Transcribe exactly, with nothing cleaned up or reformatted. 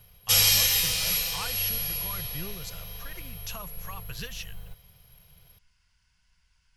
I must confess, I should regard Bill as a pretty tough proposition.